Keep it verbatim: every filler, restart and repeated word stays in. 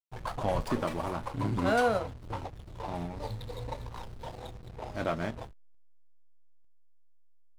어, 튀다 뭐 하나. 음. 어. 어. 에라네.